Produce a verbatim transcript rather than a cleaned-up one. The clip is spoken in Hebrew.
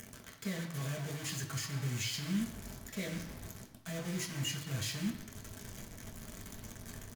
כן. כבר היה ברור שזה קשור בעישון? כן. היה ברור שהוא ממשיך לעשן?